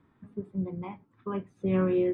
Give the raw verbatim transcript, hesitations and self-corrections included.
This is in the Netflix series